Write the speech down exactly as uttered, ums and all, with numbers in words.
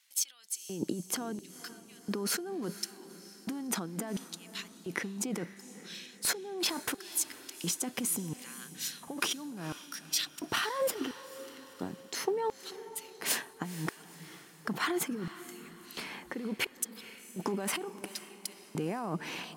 치러진 이천육 학년도 수능부터 모든 전자기기 반입이 금지됐고 수능 샤프가 지급되기 시작했습니다. 어, 기억나요? 그 샤프 파란색이 약간 투명 파란색 아닌가? 약간 파란색이었는데 그리고 필자 문구가 새롭게 도입됐는데요.